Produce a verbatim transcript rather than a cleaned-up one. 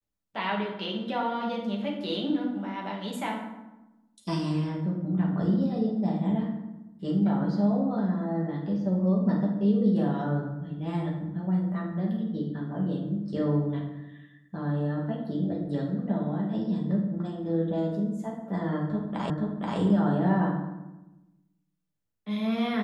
tạo điều kiện cho doanh nghiệp phát triển nữa, bà bà nghĩ sao? À, tôi cũng đồng ý với vấn đề đó đó. Chuyển đổi số à, là cái xu hướng mà tất yếu bây giờ. Ngoài ra là cũng phải quan tâm đến cái việc mà bảo vệ môi trường nè, rồi à, phát triển bền vững đồ á, thấy nhà nước cũng đang đưa ra chính sách à, thúc đẩy thúc đẩy rồi á. À,